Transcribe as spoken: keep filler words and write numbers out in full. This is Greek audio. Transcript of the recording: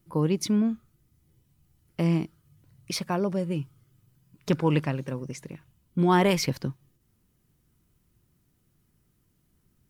κορίτσι μου, ε, είσαι καλό παιδί και πολύ καλή τραγουδίστρια. Μου αρέσει αυτό.